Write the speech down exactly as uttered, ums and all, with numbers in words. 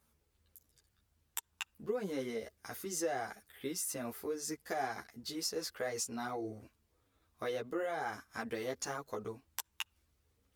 Bronya yɛ afidze a Christianfo dze kaa Jesus Christ na wo. Ɔyɛ bra a adɔyɛ taa kɔdo.